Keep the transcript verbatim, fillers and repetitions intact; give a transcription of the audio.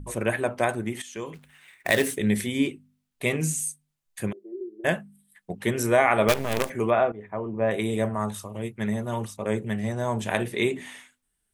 في الرحله بتاعته دي في الشغل عرف ان في كنز في مكان ما، والكنز ده على بال ما يروح له بقى بيحاول بقى ايه يجمع الخرايط من هنا والخرايط من هنا ومش عارف ايه.